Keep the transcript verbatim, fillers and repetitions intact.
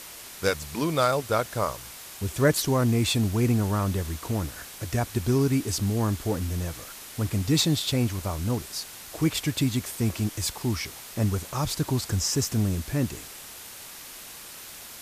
That's Blue Nile dot com. With threats to our nation waiting around every corner, adaptability is more important than ever. When conditions change without notice, quick strategic thinking is crucial. And with obstacles consistently impending,